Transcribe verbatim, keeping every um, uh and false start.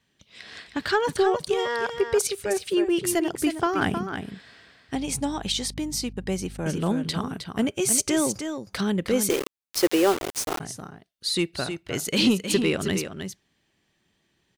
I kind of I thought, yeah, yeah, I'll be busy for busy a few for weeks a few and it'll be, and fine. it'll be fine. And it's not. It's just been super busy for, busy a, long for a long time. And it is and still, still kind of busy, kind of, to be honest. Like, like super, super busy, busy, to be honest. To be honest.